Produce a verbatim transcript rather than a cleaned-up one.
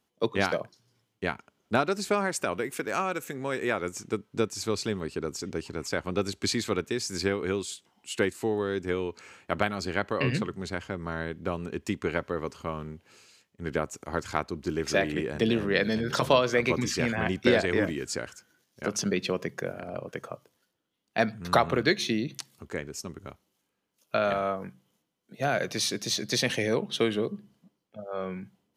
Ook een ja, stijl. Ja, nou dat is wel haar stijl. Ik vind, ah, dat vind ik mooi. Ja, dat, dat, dat is wel slim wat je dat, dat je dat zegt. Want dat is precies wat het is. Het is heel, heel straightforward. Heel, ja, bijna als een rapper ook, mm-hmm. zal ik maar zeggen. Maar dan het type rapper wat gewoon inderdaad hard gaat op delivery. Exactly. En, delivery. En, en in dit geval is denk ik misschien... Zegt, maar niet per se ja, hoe hij ja. het zegt. Ja. Dat is een beetje wat ik, uh, wat ik had. En mm. qua productie... Oké, okay, dat snap ik wel. Uh, ja, ja het, is, het, is, het is een geheel, sowieso. Um,